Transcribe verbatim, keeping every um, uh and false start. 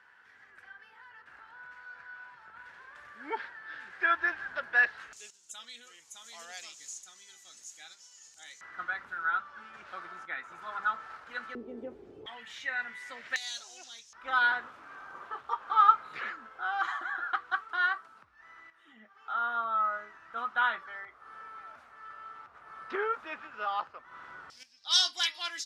Dude, this is the best. This is the tell me who. Tell me who to focus. Tell me who to focus. Got him? Alright. Come back, turn around. Focus these guys. He's low on health. Get him, get him, get him, get him. Oh shit, I'm so bad. Oh my god. Oh, don't die, Barry. Dude, this is awesome. Oh, Blackwater's